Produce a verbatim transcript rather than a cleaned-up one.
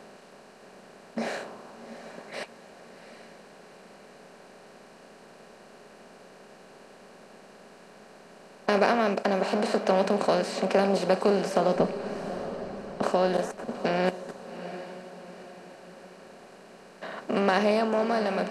انا بقى ما انا ما بحبش الطماطم خالص، عشان كده مش باكل سلطه خالص. مم. ما هي ماما لما